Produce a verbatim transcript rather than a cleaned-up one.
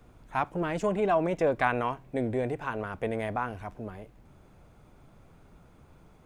ครับคุณไม้ช่วงที่เราไม่เจอกันเนาะหนึ่งเดือนที่ผ่านมาเป็นยังไงบ้างครับคุณไม้